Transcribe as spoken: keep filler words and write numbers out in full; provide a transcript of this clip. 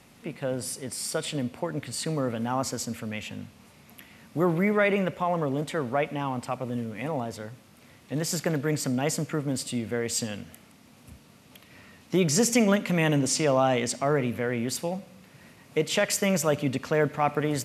because it's such an important consumer of analysis information. We're rewriting the Polymer linter right now on top of the new analyzer, and this is going to bring some nice improvements to you very soon. The existing lint command in the C L I is already very useful. It checks things like you declared properties